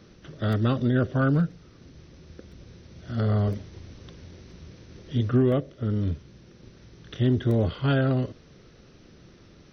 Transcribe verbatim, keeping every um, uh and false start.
a mountaineer farmer. Uh, he grew up and came to Ohio